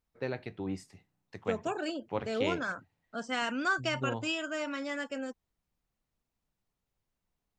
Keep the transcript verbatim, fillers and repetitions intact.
de la que tuviste, te Yo cuento. corrí de Porque una. O sea, no que a no, partir de mañana que no.